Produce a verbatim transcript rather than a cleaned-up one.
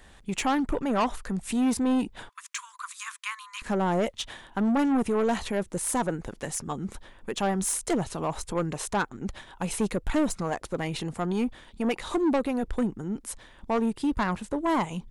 You try and put me off, confuse me with talk of Yevgeny Nikolaevich, and when with your letter of the seventh of this month, which I am still at a loss to understand, I seek a personal explanation from you, you make humbugging appointments while you keep out of the way.